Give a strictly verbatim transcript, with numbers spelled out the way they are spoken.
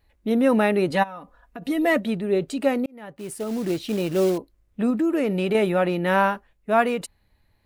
မြေမြုပ်မိုင်းတွေကြောင့်အပြစ်မဲ့ပြည်သူတွေထိခိုက်နစ်နာသေဆုံးမှုတွေရှိနေလို့လူထုတွေနေတဲ့ရွာတွေနာရွာတွေ